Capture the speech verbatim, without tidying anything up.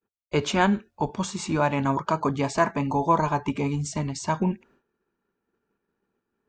Etxean oposizioaren aurkako jazarpen gogorragatik egin zen ezagun.